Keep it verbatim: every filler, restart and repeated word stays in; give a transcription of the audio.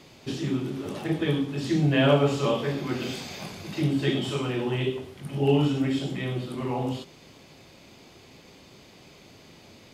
I think they, they seemed nervous, so I think they were just, the team's taking so many late blows in recent games that were almost